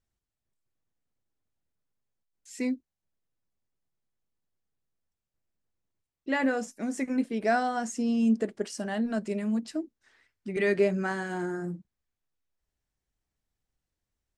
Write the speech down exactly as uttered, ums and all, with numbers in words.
Sí, claro, s- un significado así interpersonal no tiene mucho. Yo creo que es más,